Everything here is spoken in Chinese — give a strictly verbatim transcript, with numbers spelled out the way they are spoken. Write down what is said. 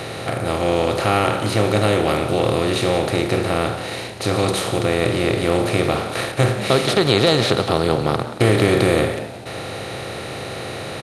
然后他以前我跟他有玩过，我就希望我可以跟他最后处的也也也 OK 吧。哦，是你认识的朋友吗？对对对。